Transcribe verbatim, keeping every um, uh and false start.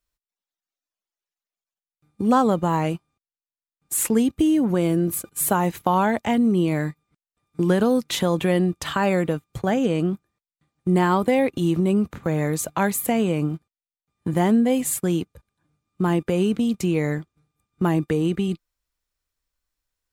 Lullaby. Sleepy winds sigh far and near. Little children tired of playing, now their evening prayers are saying. Then they sleep, my baby dear, my baby